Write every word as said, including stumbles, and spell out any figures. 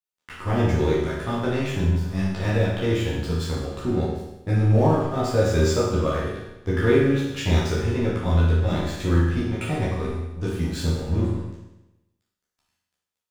Gradually, by combinations and adaptations of simple tools, and the more a process is subdivided, the greater is the chance of hitting upon a device to repeat mechanically the few simple movements.